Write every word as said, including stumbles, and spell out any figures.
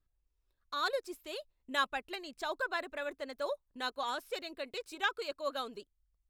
ఆలోచిస్తే, నా పట్ల నీ చౌకబారు ప్రవర్తనతో నాకు ఆశ్చర్యం కంటే చిరాకు ఎక్కువగా ఉంది.